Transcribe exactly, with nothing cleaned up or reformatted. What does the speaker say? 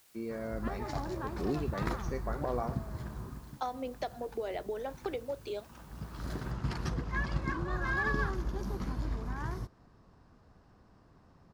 Thì uh, bạn tập buổi như vậy sẽ khoảng bao lâu? Ờ, mình tập một buổi là bốn mươi lăm phút đến một tiếng.